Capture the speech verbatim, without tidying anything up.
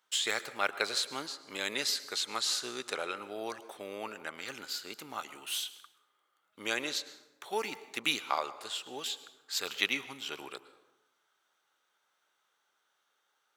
صحت مرکزس منٛز میٲنِس قٕسمس سۭتۍ رلن وول خوٗن نہٕ میلنہٕ سۭتۍ مایوس۔ میٲنِس فوری طبی حالتس اوس سرجری ہُنٛد ضروٗرت۔